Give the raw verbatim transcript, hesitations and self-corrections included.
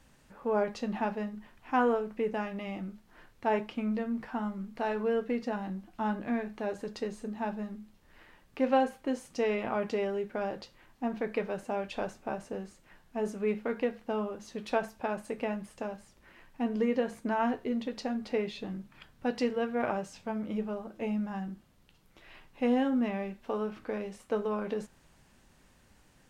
who art in heaven, hallowed be thy name. Thy kingdom come, thy will be done, on earth as it is in heaven. Give us this day our daily bread, and forgive us our trespasses, as we forgive those who trespass against us. And lead us not into temptation, but deliver us from evil. Amen. Hail Mary, full of grace, the Lord is